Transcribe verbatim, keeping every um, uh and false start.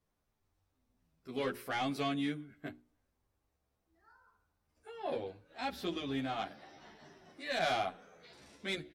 The Lord frowns on you? No, absolutely not. Yeah. I mean,